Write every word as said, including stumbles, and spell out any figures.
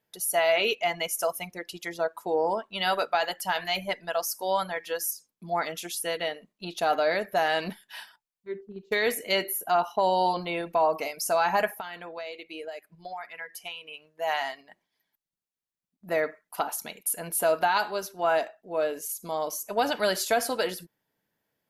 to say, and they still think their teachers are cool, you know, but by the time they hit middle school and they're just more interested in each other than your teachers, it's a whole new ball game. So I had to find a way to be like more entertaining than their classmates. And so that was what was most, it wasn't really stressful, but just